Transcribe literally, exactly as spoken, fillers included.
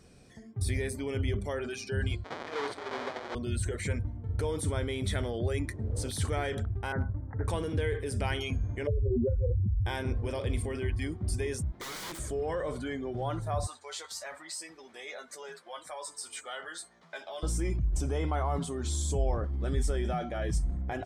So you guys do want to be a part of this journey, in the description. Go into my main channel link, subscribe, and the content there is banging. You're not gonna regret it. And without any further ado, today is day four of doing one thousand push-ups every single day until I hit one thousand subscribers. And honestly, today my arms were sore. Let me tell you that, guys. And